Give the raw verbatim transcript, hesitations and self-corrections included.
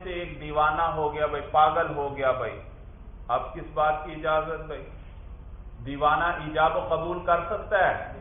से एक दीवाना हो गया भाई, पागल हो गया भाई, अब किस बात की इजाजत भाई? दीवाना ईजाब कबूल कर सकता है?